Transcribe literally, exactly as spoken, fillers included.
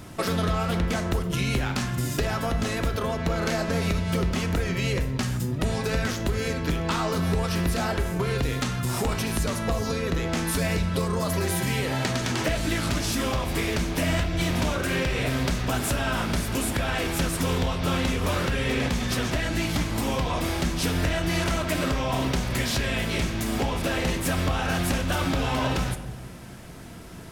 Кожен ранок як подія, де вони метро передають тобі привіт. Будеш пити, але хочеться любити, хочеться спалити цей дорослий світ. Теплі хрущовки, темні двори, пацан спускається з холодної гори. Щоденний хіп-хоп, щоденний рок-н-рол, в кишені повздається парацетамол.